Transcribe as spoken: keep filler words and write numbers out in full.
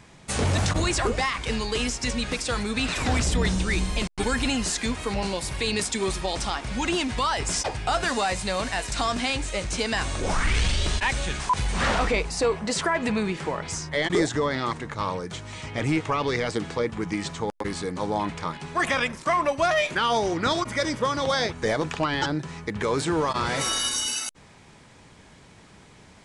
The toys are back in the latest Disney Pixar movie, Toy Story three. And we're getting the scoop from one of the most famous duos of all time, Woody and Buzz, otherwise known as Tom Hanks and Tim Allen. Action. Okay, so describe the movie for us. Andy is going off to college, and he probably hasn't played with these toys in a long time. We're getting thrown away! No, no one's getting thrown away. They have a plan, it goes awry.